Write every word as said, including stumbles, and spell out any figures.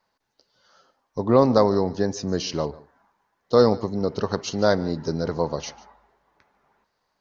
"Oglądał ją więc i myślał: „To ją powinno trochę przynajmniej denerwować“."